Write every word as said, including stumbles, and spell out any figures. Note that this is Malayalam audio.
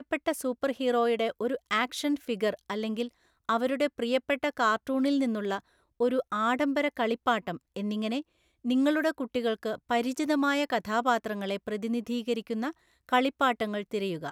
പ്രിയപ്പെട്ട സൂപ്പർഹീറോയുടെ ഒരു ആക്ഷൻ ഫിഗർ അല്ലെങ്കിൽ അവരുടെ പ്രിയപ്പെട്ട കാർട്ടൂണിൽ നിന്നുള്ള ഒരു ആഡംബര കളിപ്പാട്ടം എന്നിങ്ങനെ നിങ്ങളുടെ കുട്ടികൾക്ക് പരിചിതമായ കഥാപാത്രങ്ങളെ പ്രതിനിധീകരിക്കുന്ന കളിപ്പാട്ടങ്ങൾ തിരയുക.